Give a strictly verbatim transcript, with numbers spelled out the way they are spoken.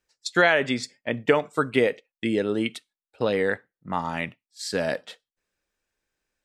strategies, and don't forget the elite player mindset.